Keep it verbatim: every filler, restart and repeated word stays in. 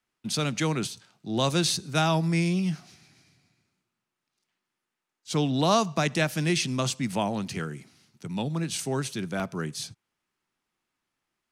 son of Jonas, lovest thou me? So love, by definition, must be voluntary. The moment it's forced, it evaporates.